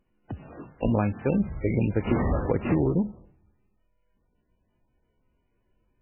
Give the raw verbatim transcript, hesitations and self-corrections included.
Vamos lá então, pegamos aqui o pacote ouro.